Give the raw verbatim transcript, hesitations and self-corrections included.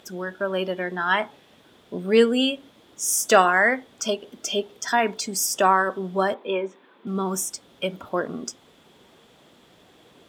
it's work-related or not, really star, take, take time to star what is most important.